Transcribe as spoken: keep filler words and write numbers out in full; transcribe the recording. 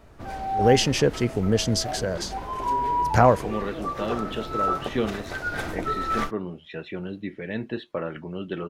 Relationships equal mission success. It's powerful. Como resultado de muchas traducciones, existen pronunciaciones diferentes para algunos de los